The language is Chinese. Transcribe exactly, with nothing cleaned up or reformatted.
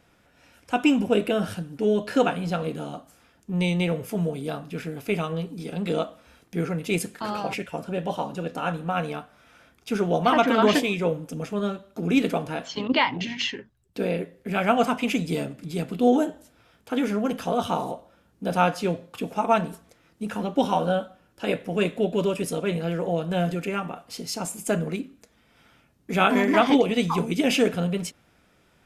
他并不会跟很多刻板印象里的那那种父母一样，就是非常严格。比如说你这一次考试考得特别不好，就会打你骂你啊。就是我妈妈更多是一种怎么说呢，鼓励的状态，情感支持。对，然然后他平时也也不多问，他就是如果你考得好，那他就就夸夸你；你考得不好呢，他也不会过过多去责备你，他就说哦，那就这样吧，下下次再努力。然然后我觉得有一件事可能跟